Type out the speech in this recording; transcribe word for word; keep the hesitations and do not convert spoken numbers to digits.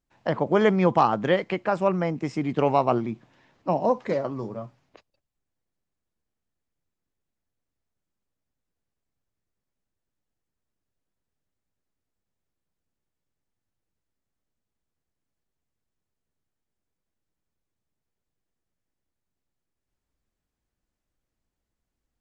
Ecco, quello è mio padre che casualmente si ritrovava lì. No, ok, allora.